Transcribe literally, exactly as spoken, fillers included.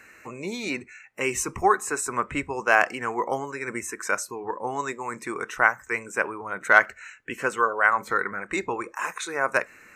need a support system of people that, you know, we're only going to be successful. We're only going to attract things that we want to attract because we're around a certain amount of people. We actually have that